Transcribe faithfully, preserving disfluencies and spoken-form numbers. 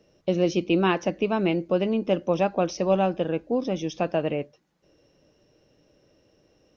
Els legitimats activament poden interposar qualsevol altre recurs ajustat a dret.